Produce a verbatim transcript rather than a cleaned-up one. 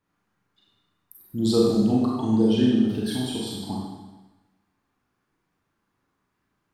Nous avons donc engagé une réflexion sur ce point.